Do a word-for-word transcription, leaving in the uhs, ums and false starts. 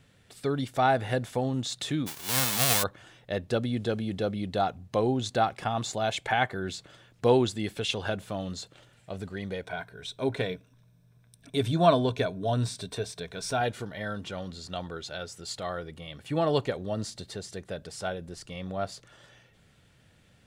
thirty-five headphones too. Learn more at w w w dot bose dot com slash Packers. Bose, the official headphones of the Green Bay Packers. Okay, if you want to look at one statistic, aside from Aaron Jones' numbers as the star of the game, if you want to look at one statistic that decided this game, Wes,